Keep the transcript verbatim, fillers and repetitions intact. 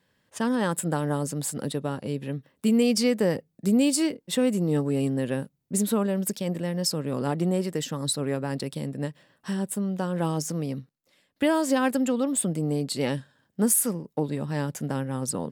Sen hayatından razı mısın acaba Evrim? Dinleyiciye de, dinleyici şöyle dinliyor bu yayınları. Bizim sorularımızı kendilerine soruyorlar. Dinleyici de şu an soruyor bence kendine. Hayatımdan razı mıyım? Biraz yardımcı olur musun dinleyiciye? Nasıl oluyor hayatından razı ol?